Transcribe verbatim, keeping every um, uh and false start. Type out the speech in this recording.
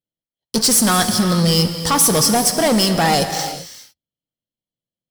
It's just not humanly possible. So that's what I mean by